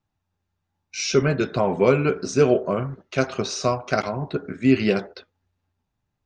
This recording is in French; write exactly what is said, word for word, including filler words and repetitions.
Chemin de Tanvol, zéro un, quatre cent quarante Viriat